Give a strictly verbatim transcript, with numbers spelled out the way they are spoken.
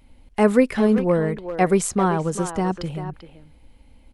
Every kind word, every smile was a stab to him.